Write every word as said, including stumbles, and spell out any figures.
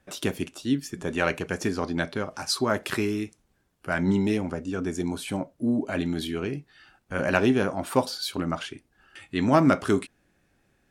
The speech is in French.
pratique affective, c'est-à-dire la capacité des ordinateurs à soit à créer, à mimer, on va dire, des émotions ou à les mesurer, euh, elle arrive en force sur le marché. Et moi, ma préoccupation,